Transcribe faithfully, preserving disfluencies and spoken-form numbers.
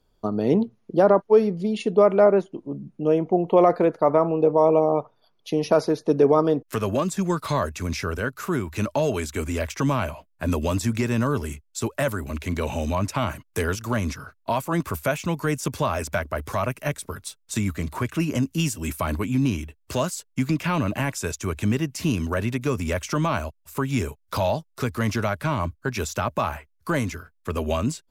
oameni, iar apoi vii și doar le arăți. Noi în punctul ăla cred că aveam undeva la cinci șase sute de oameni. For the ones who work hard to ensure their crew can always go the extra mile, and the ones who get in early so everyone can go home on time, there's Grainger, offering professional-grade supplies backed by product experts so you can quickly and easily find what you need. Plus, you can count on access to a committed team ready to go the extra mile for you. Call, click Grainger dot com, or just stop by. Grainger, for the ones